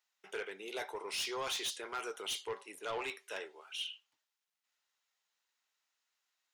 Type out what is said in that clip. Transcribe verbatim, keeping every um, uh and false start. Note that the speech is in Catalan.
prevenir la corrosió a sistemes de transport hidràulic d'aigües.